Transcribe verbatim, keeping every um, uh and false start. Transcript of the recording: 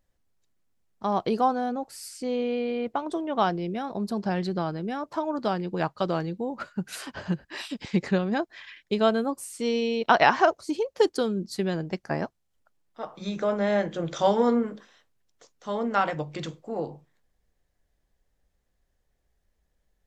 아, 이거는 혹시 빵 종류가 아니면 엄청 달지도 않으며 탕후루도 아니고 약과도 아니고 그러면 이거는 혹시 아, 야, 혹시 힌트 좀 주면 안 될까요? 어, 이거는 좀 더운, 더운 날에 먹기 좋고,